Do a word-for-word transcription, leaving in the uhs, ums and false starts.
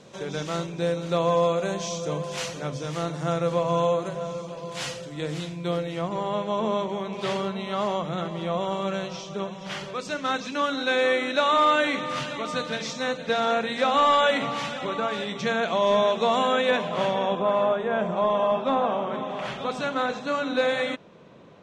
دل من دلدارش تو، نبض من هر باره توی این دنیا و اون دنیا هم یارش تو. واسه مجنون لیلای، واسه تشنه دریای، خدایی که آقای آقای آقای. واسه مجنون لیلای